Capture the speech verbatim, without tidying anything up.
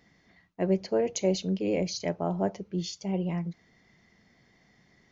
و به طور چشمگیر اشتباهات بیشتری انجام